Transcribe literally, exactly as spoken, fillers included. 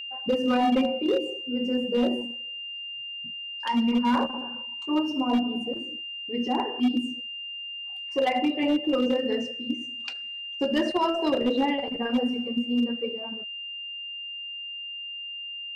this one big piece, which is this, and we have two small pieces, which are these. So let me bring closer this piece. So this was the original diagram, as you can see in the figure on the